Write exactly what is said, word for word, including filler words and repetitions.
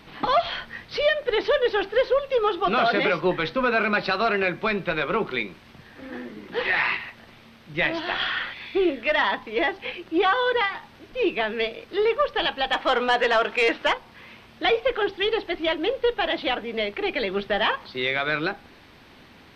¡Oh! Siempre son esos tres últimos botones. No se preocupe, estuve de remachador en el puente de Brooklyn. Ya, ya está. Gracias. Y ahora, dígame, ¿le gusta la plataforma de la orquesta? La hice construir especialmente para Jardinet. ¿Cree que le gustará? Si llega a verla.